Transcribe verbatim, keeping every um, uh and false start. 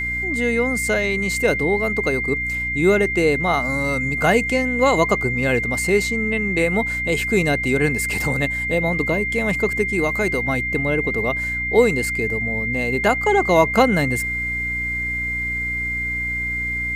さんじゅうよんさいにしては童顔とかよく言われて、まあ、うん外見は若く見られると、まあ、精神年齢も低いなって言われるんですけどもね、えー、まあ、ほんと外見は比較的若いと、まあ、言ってもらえることが多いんですけれどもね、でだからかわかんないんです